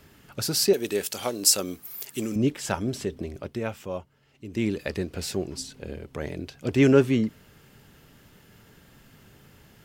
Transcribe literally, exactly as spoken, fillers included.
Og så ser vi det efterhånden som en unik sammensætning, og derfor en del af den persons øh, brand. Og det er jo noget, vi